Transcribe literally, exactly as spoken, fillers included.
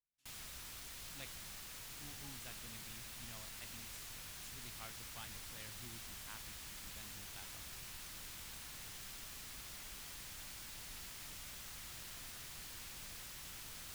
like who, who's that going to be? You know, I think it's, it's really hard to find a player who would be happy to be Benzema's backup.